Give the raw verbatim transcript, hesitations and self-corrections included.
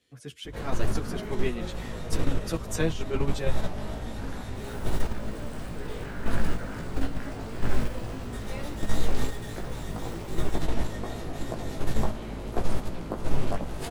Co chcesz przekazać, co chcesz powiedzieć, co, co chcesz, żeby ludzie